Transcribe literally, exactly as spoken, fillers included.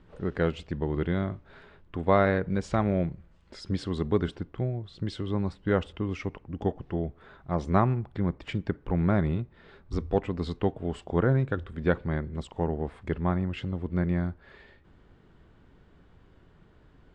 да кажа, че ти благодаря. Това е не само смисъл за бъдещето, смисъл за настоящето, защото доколкото аз знам, климатичните промени започват да са толкова ускорени, както видяхме наскоро в Германия имаше наводнения.